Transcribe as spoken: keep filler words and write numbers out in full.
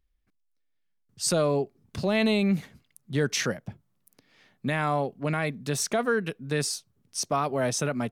So planning your trip. Now, when I discovered this spot where I set up my